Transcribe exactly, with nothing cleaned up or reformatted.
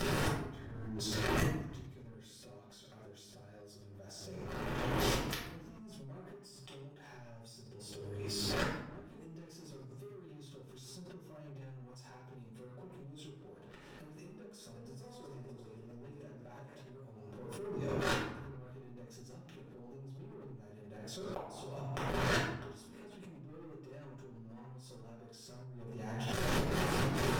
returns, particular stocks or other styles of investing. These markets don't have simple stories. Market indexes are very useful for simplifying down what's happening for a quick news report. And with index funds, it's also a handy way to link that back to your own portfolio. If the market index is up, your holdings mirroring that index are also up. Just because we can boil it down to a monosyllabic summary of the action.